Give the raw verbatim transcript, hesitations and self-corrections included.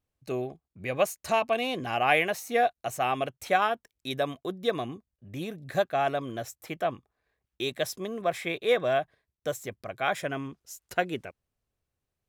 तु व्यवस्थापने नारायणस्य असामर्थ्यात् इदम् उद्यमं दीर्घकालं न स्थितम्, एकस्मिन् वर्षे एव तस्य प्रकाशनं स्थगितम्।